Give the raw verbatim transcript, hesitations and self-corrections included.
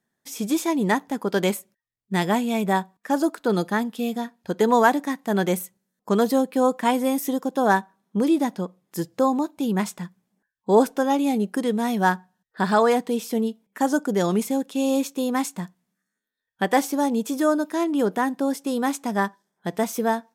支持者になったことです。長い間、家族との関係がとても悪かったのです。この状況を改善することは無理だとずっと思っていました。オーストラリアに来る前は、母親と一緒に家族でお店を経営していました。私は日常の管理を担当していましたが、私は